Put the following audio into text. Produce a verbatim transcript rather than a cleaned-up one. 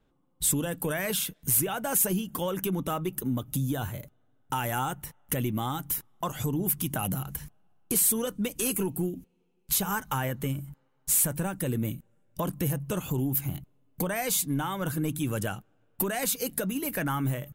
सूरह कुरैश ज्यादा सही कौल के मुताबिक मक्किया है। आयात, कलिमात और हुरूफ की तादाद। इस सूरत में एक रुकू, चार आयतें, सत्रह कलमे और तिहत्तर हुरूफ हैं। कुरैश नाम रखने की वजह, कुरैश एक कबीले का नाम है